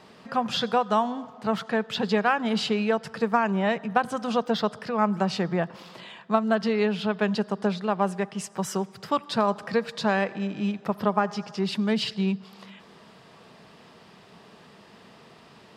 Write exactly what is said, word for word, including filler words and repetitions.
Taką przygodą troszkę przedzieranie się i odkrywanie i bardzo dużo też odkryłam dla siebie. Mam nadzieję, że będzie to też dla was w jakiś sposób twórcze, odkrywcze i, i poprowadzi gdzieś myśli